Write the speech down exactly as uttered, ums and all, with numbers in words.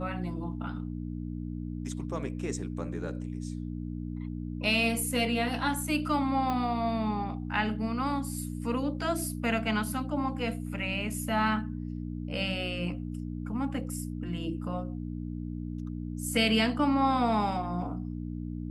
probar ningún pan. Discúlpame, ¿qué es el pan de dátiles? Eh, serían así como algunos frutos, pero que no son como que fresa. eh, ¿cómo te explico? Serían como